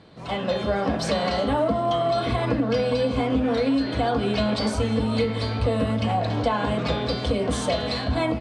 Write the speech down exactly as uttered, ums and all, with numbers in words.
And the grown-up said, oh, Henry, Henry Kelly, don't you see you could have died? But the kid said, Henry.